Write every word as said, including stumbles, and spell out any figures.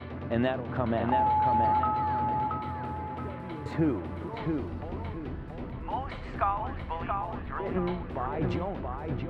and that'll come in, and that'll come in. Two, two. Most scholars believe written by Jones. By Jones.